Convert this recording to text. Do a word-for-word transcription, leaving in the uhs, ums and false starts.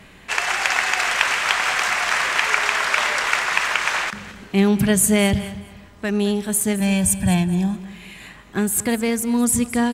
É um prazer para mim receber esse prêmio. Escrever música